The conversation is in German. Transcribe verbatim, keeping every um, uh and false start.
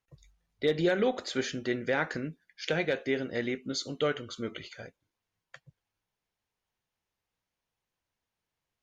Der Dialog zwischen den Werken steigert deren Erlebnis- und Deutungsmöglichkeiten.